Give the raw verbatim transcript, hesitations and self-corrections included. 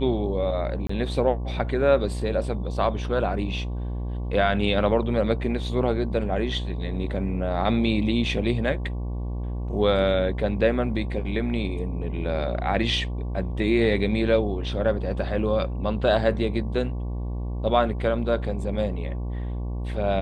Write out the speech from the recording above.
آه، اللي نفسي اروحها كده، بس هي للاسف صعب شويه، العريش. يعني انا برضو من الاماكن نفسي ازورها جدا العريش، لاني كان عمي ليه شاليه هناك، وكان دايما بيكلمني ان العريش قد ايه هي جميله، والشوارع بتاعتها حلوه، منطقه هاديه جدا. طبعا الكلام ده كان زمان يعني. ف